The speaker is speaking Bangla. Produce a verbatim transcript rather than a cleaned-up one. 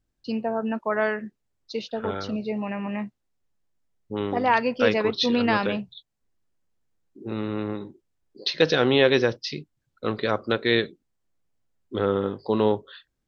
চিন্তা ভাবনা করার চেষ্টা করছি হ্যাঁ। নিজের মনে মনে। হুম। তাহলে আগে কে তাই যাবে, করছি, তুমি না আমিও তাই। আমি? উম ঠিক আছে, আমি আগে যাচ্ছি। কারণ কি আপনাকে আহ, কোনো